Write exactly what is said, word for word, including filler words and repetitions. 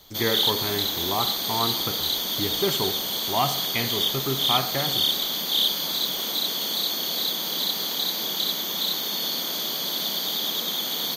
Garrett Corpenning for Locked On Clippers, the official Los Angeles Clippers podcast.